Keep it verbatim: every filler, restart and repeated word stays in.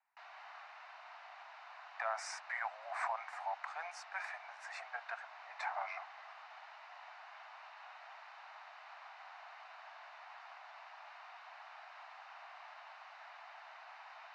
Das Büro von Frau Prinz befindet sich in der dritten Etage.